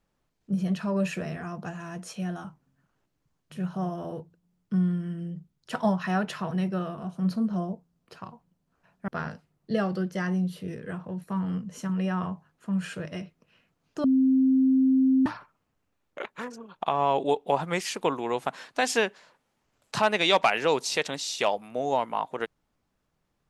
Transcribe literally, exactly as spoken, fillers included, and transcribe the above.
你先焯个水，然后把它切了之后，嗯，炒哦还要炒那个红葱头，炒，把料都加进去，然后放香料，放水。啊、我我还没试过卤肉饭，但是他那个要把肉切成小末儿吗？或者